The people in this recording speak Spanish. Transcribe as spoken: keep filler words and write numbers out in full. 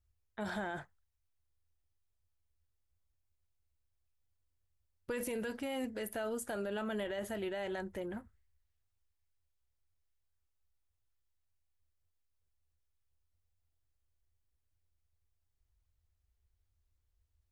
Ajá. Pues siento que estaba buscando la manera de salir adelante, ¿no?